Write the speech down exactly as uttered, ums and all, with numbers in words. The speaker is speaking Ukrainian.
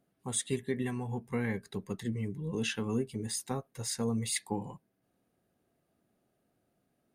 Оскільки для мого проекту потрібні були лише великі міста та села міського